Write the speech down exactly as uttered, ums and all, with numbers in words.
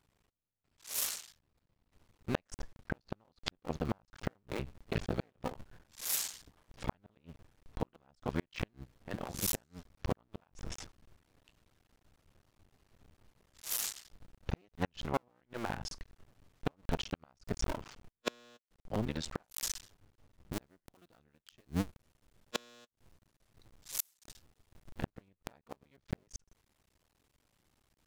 Next, press the nose clip of the mask firmly, if available. Finally, pull the mask over your chin and only then put on glasses. Pay attention while wearing the mask. Don't touch the mask itself. Only the straps. Never pull it under the chin. And bring it back over your face.